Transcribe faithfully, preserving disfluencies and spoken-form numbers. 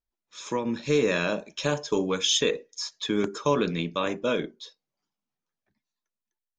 From here cattle were shipped to a colony by boat.